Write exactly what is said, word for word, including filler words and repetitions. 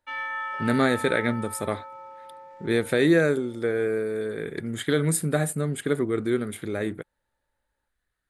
انما هي فرقه جامده بصراحه. فهي ال- المشكله الموسم ده، حاسس ان هو المشكله في جوارديولا مش في اللعيبه.